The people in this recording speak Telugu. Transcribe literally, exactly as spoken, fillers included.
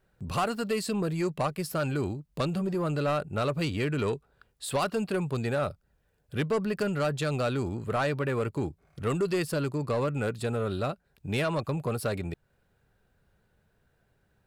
భారతదేశం మరియు పాకిస్తాన్లు పంతొమ్మిది వందల నలభై ఏడులో స్వాతంత్ర్యం పొందినా, రిపబ్లికన్ రాజ్యాంగాలు వ్రాయబడే వరకు రెండు దేశాలకు గవర్నర్ జనరల్ల నియామకం కొనసాగింది.